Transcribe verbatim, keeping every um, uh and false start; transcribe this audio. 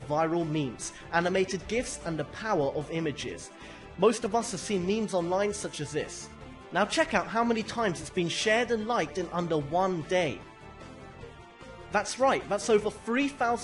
viral memes, animated GIFs, and the power of images. Most of us have seen memes online such as this. Now check out how many times it's been shared and liked in under one day. That's right, that's over three thousand